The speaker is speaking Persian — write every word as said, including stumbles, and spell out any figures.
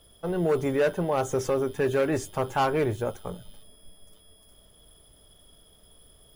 مدیریت مؤسسات تجاری است تا تغییر ایجاد کند.